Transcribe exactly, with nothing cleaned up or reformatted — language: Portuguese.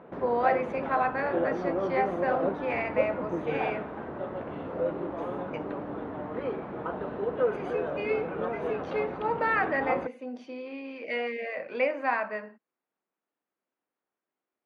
Fora, e sem falar da, da chateação que é, né, você se sentir, se sentir flodada, né, se sentir é, lesada.